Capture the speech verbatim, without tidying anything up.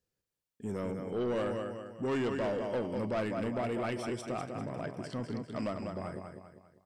You know, or worry about, oh, nobody nobody likes your stock. I'm not like this company. I'm not going to buy it.